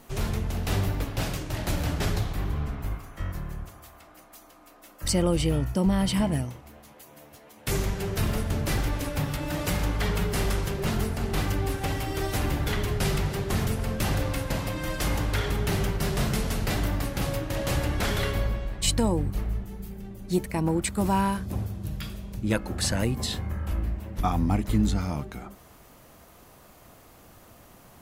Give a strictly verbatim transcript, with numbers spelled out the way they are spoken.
Přeložil Tomáš Havel. Čtou Jitka Moučková, Jakub Sajc a Martin Zahálka.